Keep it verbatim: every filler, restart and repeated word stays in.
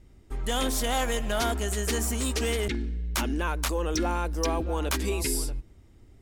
Don't share it, no, cause it's a secret. I'm not gonna lie, girl, I want a piece.